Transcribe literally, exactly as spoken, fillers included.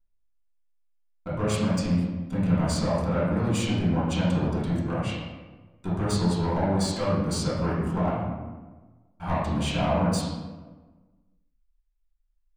I brushed my teeth, thinking to myself that I really should be more gentle with the toothbrush. The bristles were always starting to separate and fly. I hopped in the shower and